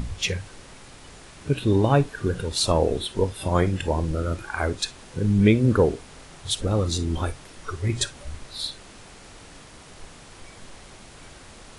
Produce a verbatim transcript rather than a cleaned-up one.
but like little souls will find one another out and mingle, as well as like great ones.